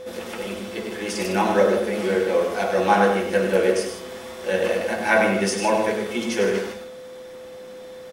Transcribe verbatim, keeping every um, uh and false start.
decrease in number of the fingers or abnormality in terms of its uh, having dysmorphic feature